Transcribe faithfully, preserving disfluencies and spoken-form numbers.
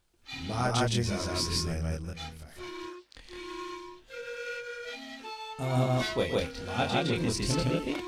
Logic is obviously my limiting factor. Uh, wait, wait, Logic is Timothy?